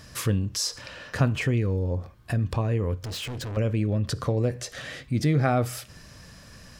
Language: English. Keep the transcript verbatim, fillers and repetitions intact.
different country or empire or district or whatever you want to call it. You do have